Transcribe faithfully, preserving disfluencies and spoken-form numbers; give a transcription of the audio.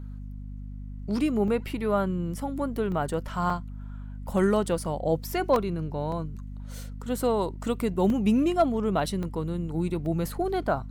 우리 몸에 필요한 성분들마저 다 걸러져서 없애버리는 건, 그래서 그렇게 너무 밍밍한 물을 마시는 거는 오히려 몸에 손해다